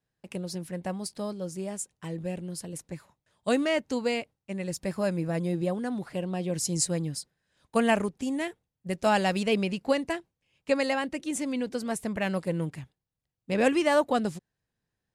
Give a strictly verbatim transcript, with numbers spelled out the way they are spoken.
que nos enfrentamos todos los días al vernos al espejo. Hoy me detuve en el espejo de mi baño y vi a una mujer mayor sin sueños, con la rutina de toda la vida, y me di cuenta que me levanté quince minutos más temprano que nunca. Me había olvidado cuando fu-